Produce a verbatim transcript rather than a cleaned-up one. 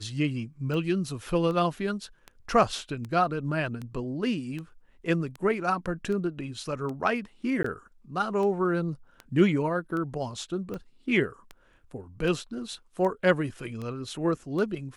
ye millions of Philadelphians, trust in God and man and believe in the great opportunities that are right here, not over in New York or Boston, but here, for business, for everything that is worth living